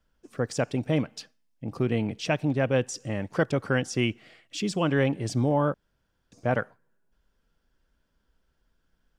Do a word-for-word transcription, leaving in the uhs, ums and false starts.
for accepting payment, including checking debits and cryptocurrency. She's wondering, is more better?